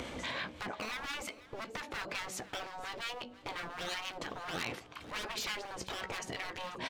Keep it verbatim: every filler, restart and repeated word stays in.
but always with the focus on living an aligned life. Robbie shares in this podcast interview